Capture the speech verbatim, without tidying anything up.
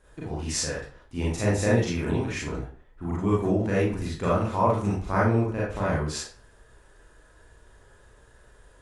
Well, he said, the intense energy of an Englishman who would work all day with his gun harder than ploughing with their ploughs.